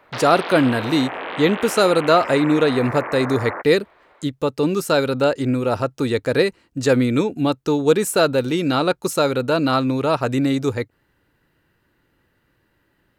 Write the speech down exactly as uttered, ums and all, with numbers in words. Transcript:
ಜಾರ್ಖಂಡ್ನಲ್ಲಿ ಎಂಟು ಸಾವಿರದ ಐನೂರ ಎಂಬತ್ತೈದು ಹೆಕ್ಟೇರ್, ಇಪ್ಪತ್ತೊಂದು ಸಾವಿರದ ಇನ್ನೂರ ಹತ್ತು ಎಕರೆ, ಜಮೀನು ಮತ್ತು ಒರಿಸ್ಸಾದಲ್ಲಿ ನಾಲ್ಕು ಸಾವಿರದ ನಾಲ್ನೂರ ಹದಿನೈದು ಹೆಕ್.